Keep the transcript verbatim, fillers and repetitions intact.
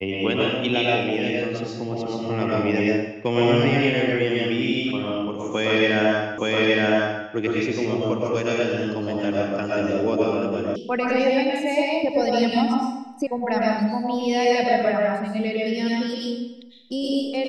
Eh, bueno, y la comida, entonces, ¿cómo hacemos con la comida? Comemos ahí en el Airbnb, comemos por fuera, fuera, porque sí, sí, como por fuera deben comentar bastante en Bogotá, ¿verdad? Por eso yo pensé que podríamos, si compramos comida y la preparamos en el Airbnb, y